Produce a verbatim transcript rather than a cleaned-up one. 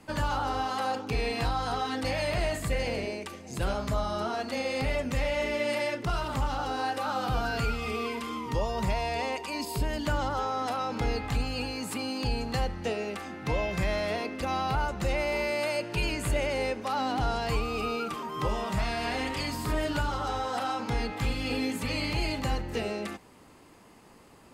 के आने से ज़माने में बहार आई, वो है इस्लाम की ज़ीनत, वो है काबे की ज़ेबाई, वो है इस्लाम की ज़ीनत।